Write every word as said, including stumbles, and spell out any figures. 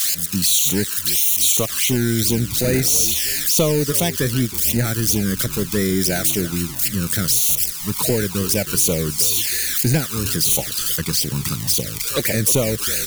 these strict structures in place. So the fact that he got his in a couple of days after we, you know, kind of recorded those episodes is not really his fault, I guess is what I'm trying to say. Okay. And so